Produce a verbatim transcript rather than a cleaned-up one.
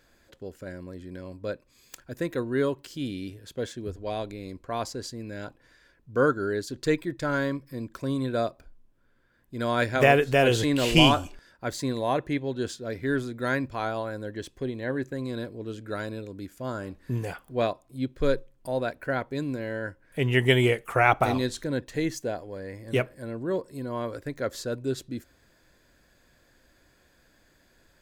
multiple families, you know. But I think a real key, especially with wild game, processing that burger, is to take your time and clean it up. You know, I have that, that I've is seen a, key. a lot. I've seen a lot of people just like, here's the grind pile, and they're just putting everything in it. We'll just grind it; it'll be fine. No. Well, you put all that crap in there, and you're going to get crap out, and it's going to taste that way. And, yep. And a real, you know, I think I've said this before.